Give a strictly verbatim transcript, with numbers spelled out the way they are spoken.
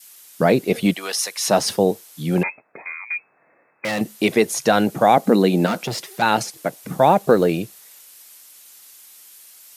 right? If you do a successful unit. And if it's done properly, not just fast, but properly,